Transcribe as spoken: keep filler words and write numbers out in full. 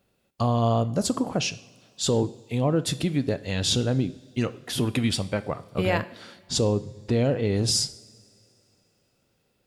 Um, that's a good question. So in order to give you that answer, let me, you know, sort of give you some background. Okay. Yeah. So there is